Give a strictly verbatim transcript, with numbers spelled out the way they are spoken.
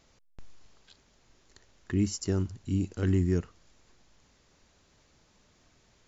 кристиан и оливер